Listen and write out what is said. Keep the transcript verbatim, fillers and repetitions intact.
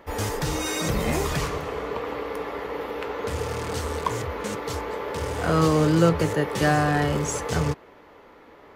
Oh, look at that, guys. Um,